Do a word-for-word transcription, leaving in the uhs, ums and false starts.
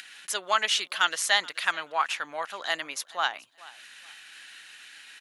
It's a wonder she'd condescend to come and watch her mortal enemies play.